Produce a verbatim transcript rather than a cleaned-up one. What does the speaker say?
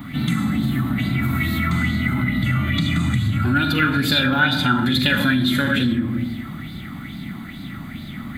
And that's what we said last time, we just kept for instruction.